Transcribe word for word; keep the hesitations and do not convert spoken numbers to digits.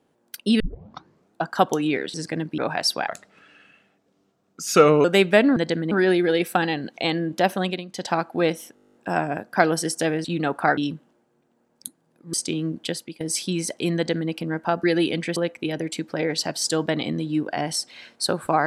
even a couple years is going to be Bohai swag. So they've been the Dominican really, really fun, and, and definitely getting to talk with uh, Carlos Estevez, you know, Carby, just because he's in the Dominican Republic, really interested. Like the other two players have still been in the U S so far.